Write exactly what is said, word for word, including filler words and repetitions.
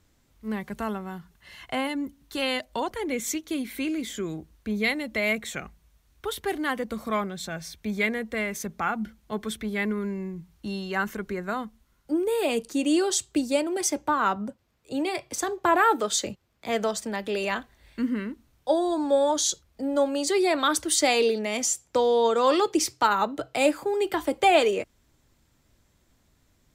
Ναι, κατάλαβα. Ε, και όταν εσύ και οι φίλοι σου πηγαίνετε έξω, πώς περνάτε το χρόνο σας? Πηγαίνετε σε pub, όπως πηγαίνουν οι άνθρωποι εδώ? Ναι, κυρίως πηγαίνουμε σε pub. Είναι σαν παράδοση εδώ στην Αγγλία. Mm-hmm. Όμως, νομίζω για εμάς τους Έλληνες, το ρόλο της pub έχουν οι καφετέριες.